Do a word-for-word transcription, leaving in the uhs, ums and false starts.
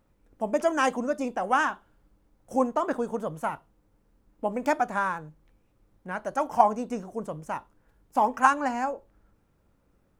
ผมเป็นเจ้านายคุณก็จริงแต่ว่าคุณต้องไปคุยคุณสมศักดิ์ผมเป็นแค่ประธานนะแต่เจ้าของจริงๆคือคุณสมศักดิ์สองครั้งแล้ว